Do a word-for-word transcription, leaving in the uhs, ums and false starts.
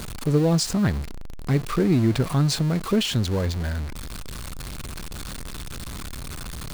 For the last time, I pray you to answer my questions, wise man.